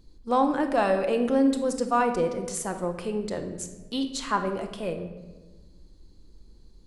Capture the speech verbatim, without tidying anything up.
Long ago, England was divided into several kingdoms, each having a king.